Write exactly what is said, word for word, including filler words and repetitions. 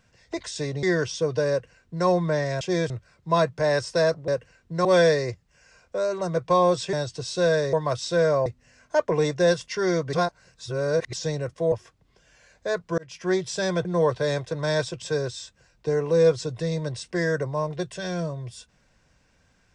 exceeding years, so that no man might pass that no way. Uh, let me pause here to say for myself, I believe that's true because I've seen it forth. At Bridge Street Cemetery, Northampton, Massachusetts, there lives a demon spirit among the tombs.